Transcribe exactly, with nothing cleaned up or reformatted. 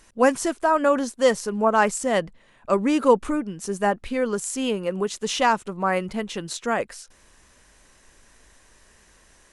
Whence if thou noticed this in what I said, a regal prudence is that peerless seeing in which the shaft of my intention strikes.